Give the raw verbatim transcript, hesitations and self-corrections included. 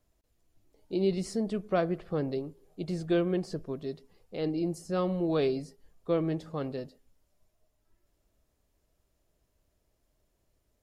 In addition to private funding, it is government supported and in some ways government funded.